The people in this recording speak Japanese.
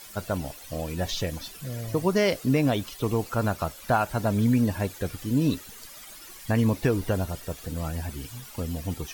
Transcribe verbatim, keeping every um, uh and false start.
方もいらっしゃいます。そこで目が行き届かなかった、ただ耳に入った時に何も手を打たなかったっていうのは、やはりこれもう本当正